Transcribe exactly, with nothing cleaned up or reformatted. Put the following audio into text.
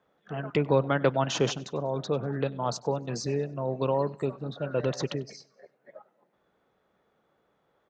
Anti-government demonstrations were also held in Moscow, Nizhny Novgorod, Kyrgyz and other cities.